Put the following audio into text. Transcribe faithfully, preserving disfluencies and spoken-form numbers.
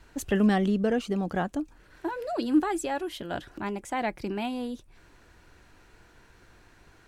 spre lumea liberă și democrată? Nu, invazia rușilor, anexarea Crimeei.